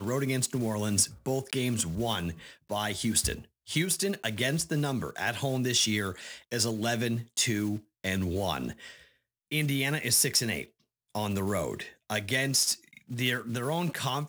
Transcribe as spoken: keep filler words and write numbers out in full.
road against New Orleans, both games won by Houston. Houston against the number at home this year is eleven, two, and one. Indiana is six and eight on the road against their their own conference.